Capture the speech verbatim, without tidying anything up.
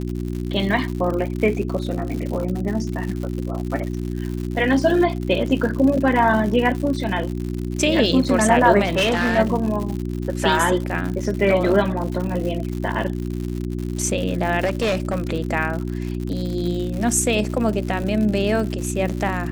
que no es por lo estético solamente, obviamente no se está preocupado por eso, pero no solo lo estético, es como para llegar funcional. Sí, llegar funcional por a la vejez, mental, no como total, física, eso te todo. Ayuda un montón al bienestar. Sí, la verdad que es complicado. Y no sé, es como que también veo que ciertas